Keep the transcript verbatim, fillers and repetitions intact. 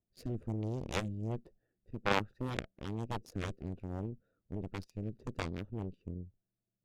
Sinfonie erhielt Prokofjew einige Zeit in Rom und gastierte danach München.